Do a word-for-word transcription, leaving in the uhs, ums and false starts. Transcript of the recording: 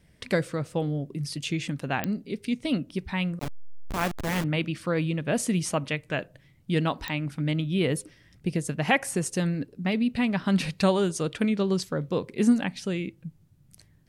to go through a formal institution for that. And if you think you're paying like five grand maybe for a university subject that you're not paying for many years because of the HECS system, maybe paying one hundred dollars or twenty dollars for a book isn't actually